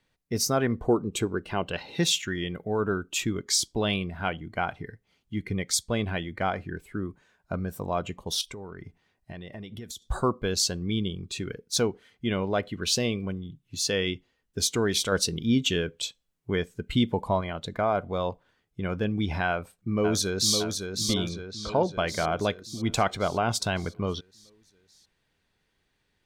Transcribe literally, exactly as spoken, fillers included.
It's not important to recount a history in order to explain how you got here. You can explain how you got here through a mythological story, and it, and it gives purpose and meaning to it. So, you know, like you were saying, when you, you say the story starts in Egypt with the people calling out to God, well, you know, then we have Moses, uh, Moses being Moses, called Moses, by God, like Moses, we talked about last time with Moses.